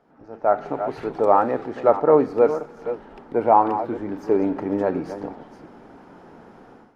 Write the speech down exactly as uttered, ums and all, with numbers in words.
Za takšno posvetovanje prišla prav iz vrst državnih tožilcev in kriminalistov.